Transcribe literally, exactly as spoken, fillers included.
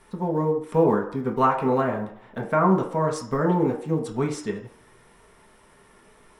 Constable rode forward through the blackened land, and found the forest burning and the fields wasted.